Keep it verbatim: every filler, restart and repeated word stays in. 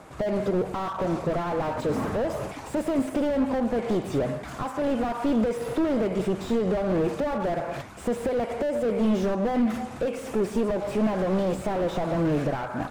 pentru a concura la acest post, să se înscrie în competiție. Astfel îi va fi destul de dificil domnului Toader să selecteze din Jobeni exclusiv opțiunea domniei sale și a domnului Dragnea.